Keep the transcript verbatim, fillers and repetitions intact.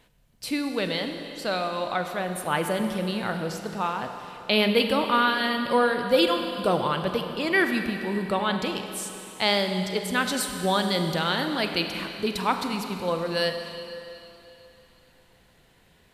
two women, so our friends Liza and Kimmy are hosts of the pod, and they go on, or they don't go on, but they interview people who go on dates. And it's not just one and done, like they, t- they talk to these people over the